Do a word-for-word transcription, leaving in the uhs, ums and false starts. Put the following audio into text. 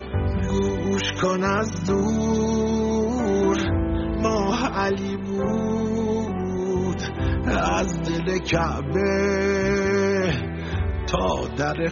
گوش کن از دور ماه علی بود، از دل کعبه تا در